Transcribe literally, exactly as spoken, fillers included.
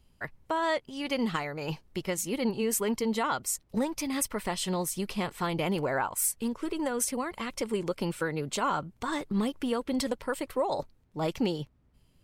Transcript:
But you didn't hire me because you didn't use LinkedIn Jobs. LinkedIn has professionals you can't find anywhere else, including those who aren't actively looking for a new job, but might be open to the perfect role, like me.